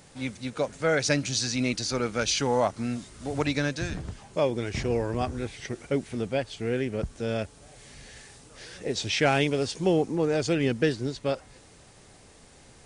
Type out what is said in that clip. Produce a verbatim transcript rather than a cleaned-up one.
You've, you've got various entrances you need to sort of uh, shore up, and what, what are you going to do? Well, we're going to shore them up and just hope for the best, really, but uh, it's a shame, but it's more, more, that's only a business, but